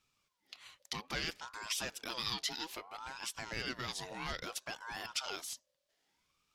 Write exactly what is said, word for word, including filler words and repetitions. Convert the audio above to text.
Die Datendurchsatz-N L T-Verbindung ist eine Reverse-Hall als bei A M Ts.